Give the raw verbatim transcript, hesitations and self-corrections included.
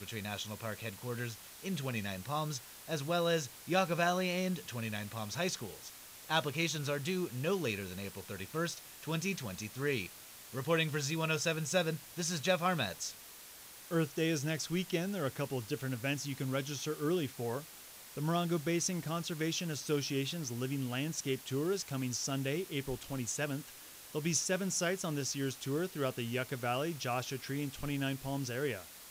between National Park headquarters in Twenty-Nine Palms, as well as Yucca Valley and Twenty-Nine Palms High Schools. Applications are due no later than April thirty-first, twenty twenty-three. Reporting for Z ten seventy-seven, this is Jeff Harmetz. Earth Day is next weekend. There are a couple of different events you can register early for. The Morongo Basin Conservation Association's Living Landscape Tour is coming Sunday, April twenty-seventh. There'll be seven sites on this year's tour throughout the Yucca Valley, Joshua Tree, and Twenty-Nine Palms area.